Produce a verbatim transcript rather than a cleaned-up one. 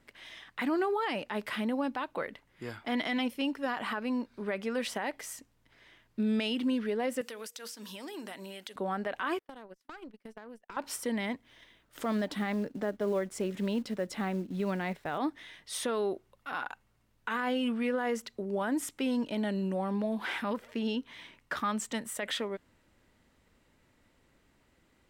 I don't know why. I kind of went backward. Yeah. And and I think that having regular sex made me realize that there was still some healing that needed to go on, that I thought I was fine because I was abstinent from the time that the Lord saved me to the time you and I fell. So uh, I realized once being in a normal, healthy, constant sexual